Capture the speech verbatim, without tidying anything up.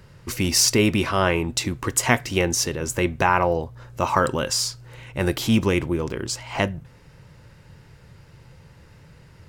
Luffy stay behind to protect Yensid as they battle the Heartless, and the Keyblade wielders head